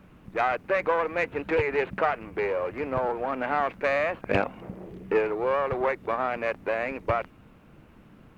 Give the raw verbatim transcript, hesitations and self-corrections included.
I think I ought to mention to you this cotton bill. You know, the one the House passed. Yeah. There's a world of work behind that thing. About